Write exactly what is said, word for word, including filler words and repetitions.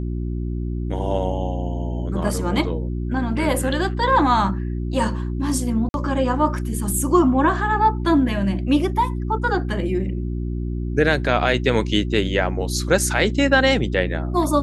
ああ、なる私はね。ほど。なので、それうんうん。だったら、まあ、いや、マジで元彼やばくてさ、すごいモラハラだったんだよね。みたいなことだったら言える。で、なんか相手も聞いて、いや、もうそれ最低だね、みたいな。そうそう